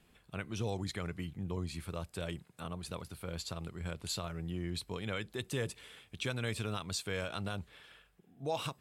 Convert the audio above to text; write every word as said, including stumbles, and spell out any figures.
And it was always going to be noisy for that day. And obviously that was the first time that we heard the siren used. But, you know, it, it did. It generated an atmosphere. And then what happened?